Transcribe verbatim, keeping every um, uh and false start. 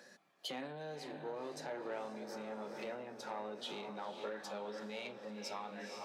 Canada's Royal Tyrrell Museum of Paleontology in Alberta was named in his honour.